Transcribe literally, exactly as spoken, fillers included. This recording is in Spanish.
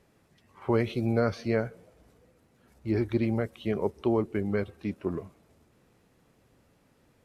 Fue Gimnasia y Esgrima quien obtuvo el primer título.